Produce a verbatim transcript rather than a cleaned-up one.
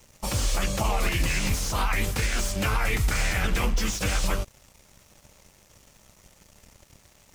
I'm falling inside this nightmare. Don't you step